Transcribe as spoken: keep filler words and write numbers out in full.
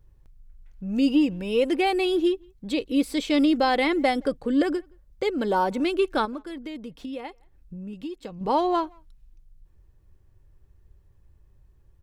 मिगी मेद गै नेईं ही जे इस शनिबारैं बैंक खु'ल्लग ते मलाजमें गी कम्म करदे दिक्खियै मिगी चंभा होआ।